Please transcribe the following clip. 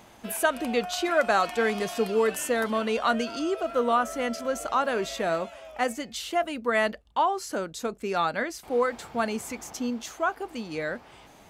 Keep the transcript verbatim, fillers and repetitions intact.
It's something to cheer about during this awards ceremony on the eve of the Los Angeles Auto Show, as its Chevy brand also took the honors for twenty sixteen Truck of the Year.